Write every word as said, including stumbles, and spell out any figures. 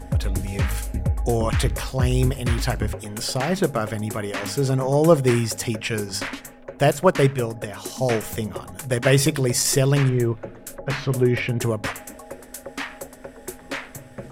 to live or to claim any type of insight above anybody else's. And all of these teachers, that's what they build their whole thing on. They're basically selling you a solution to a